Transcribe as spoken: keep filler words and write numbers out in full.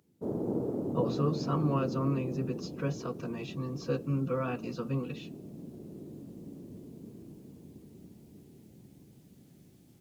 Also, some words only exhibit stress alternation in certain varieties of English.